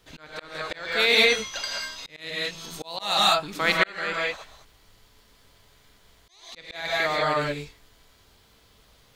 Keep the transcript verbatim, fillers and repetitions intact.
knock down that barricade, and voila, we find Dynamite. Get back here already.